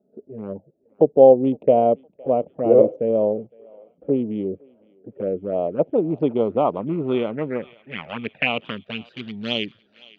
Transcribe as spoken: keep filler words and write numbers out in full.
you know, football recap, Black Friday yep. sale preview, because uh, that's what usually goes up. I'm usually, I remember, you know, on the couch on Thanksgiving night,